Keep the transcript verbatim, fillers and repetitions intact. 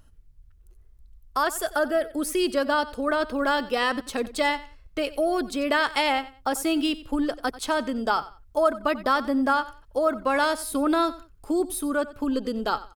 अस अगर उसी जगह थोह्ड़ा थोह्ड़ा गैब छड्ढचै ते ओह् जेह्ड़ा ऐ असेंगी फुल्ल अच्छा दिंदा होर बड्डा दिंदा होर बड़ा सोह्‌ना खूबसूरत फुल्ल दिंदा